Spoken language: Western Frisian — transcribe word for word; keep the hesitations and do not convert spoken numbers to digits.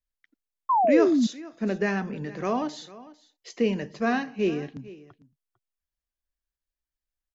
Rjochts fan 'e dame yn it rôs steane twa hearen.